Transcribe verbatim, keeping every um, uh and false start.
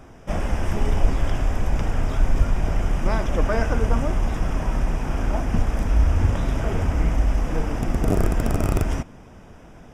Машка, поехали домой?